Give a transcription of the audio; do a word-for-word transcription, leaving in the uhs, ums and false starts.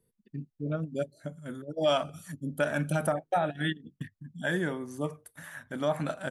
الكلام ده اللي هو انت انت هتعملها على مين؟ ايوه بالظبط. اللي هو احنا